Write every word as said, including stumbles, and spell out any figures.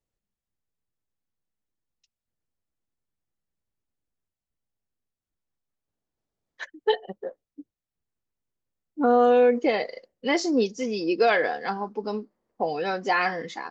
OK，那是你自己一个人，然后不跟朋友、家人啥